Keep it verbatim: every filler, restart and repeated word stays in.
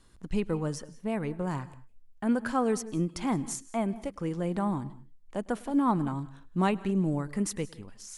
The paper was very black, and the colors intense and thickly laid on, that the phenomenon might be more conspicuous.